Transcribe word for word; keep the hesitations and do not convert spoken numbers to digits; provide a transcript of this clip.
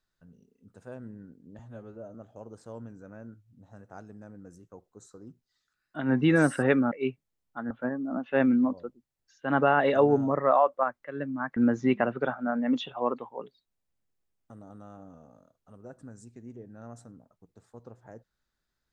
يعني انت فاهم ان احنا بدأنا الحوار ده سوا من زمان، ان احنا نتعلم نعمل مزيكا والقصة دي. انا دي انا بس فاهمها ايه. انا فاهم انا فاهم اه النقطه دي. بس انا بقى ايه، اول انا مره اقعد بقى اتكلم معاك المزيكا، على فكره احنا ما بنعملش الحوار ده خالص. انا انا انا بدأت مزيكا دي لان انا مثلا كنت في فترة في حياتي